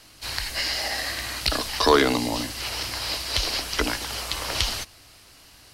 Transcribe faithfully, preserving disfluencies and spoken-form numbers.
I'll call you in the morning. Good night.